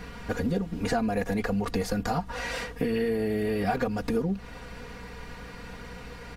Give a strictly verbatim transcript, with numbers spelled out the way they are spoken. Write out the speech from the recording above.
kan jedhu isaan mari'atanii kan murteessan ta'a. Haga ammatti garuu